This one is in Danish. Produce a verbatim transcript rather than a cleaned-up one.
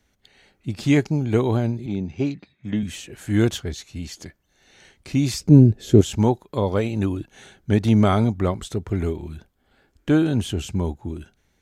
I kirken lå han i en helt lys fyrretræskiste. Kisten så smuk og ren ud med de mange blomster på låget. Døden så smuk ud.